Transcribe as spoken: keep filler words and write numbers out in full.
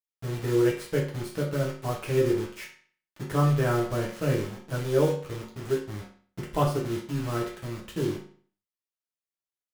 and they were expecting Stepan Arkadyevitch to come down by train, and the old prince had written that possibly he might come too.